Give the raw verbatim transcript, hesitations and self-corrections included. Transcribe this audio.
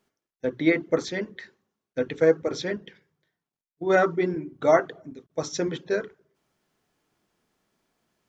thirty-eight percent, thirty-five percent who have been got in the first semester